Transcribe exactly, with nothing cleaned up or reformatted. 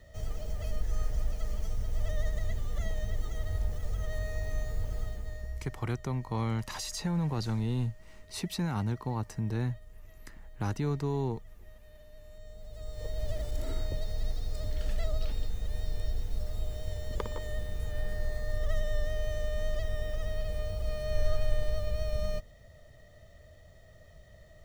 이렇게 버렸던 걸 다시 채우는 과정이 쉽지는 않을 것 같은데 라디오도